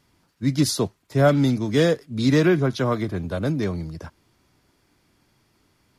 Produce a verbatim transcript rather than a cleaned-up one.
위기 속 대한민국의 미래를 결정하게 된다는 내용입니다.